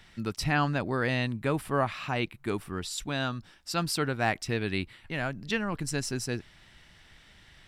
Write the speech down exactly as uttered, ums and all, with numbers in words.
the town that we're in, go for a hike, go for a swim, some sort of activity. You know, general consensus is